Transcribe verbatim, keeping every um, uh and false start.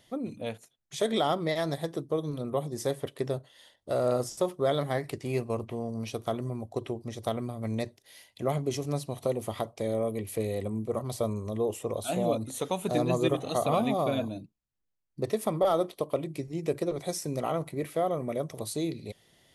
من الآخر بشكل عام يعني حتة برضه إن الواحد يسافر كده. آه، السفر بيعلم حاجات كتير برضه، مش هتعلمها من الكتب، مش هتعلمها من النت. الواحد بيشوف ناس مختلفة حتى يا راجل، في لما بيروح مثلا الأقصر ايوه، أسوان. ثقافة آه ما الناس دي بيروح بتأثر عليك آه فعلا. بتفهم بقى عادات وتقاليد جديدة كده، بتحس إن العالم كبير فعلا ومليان تفاصيل يعني.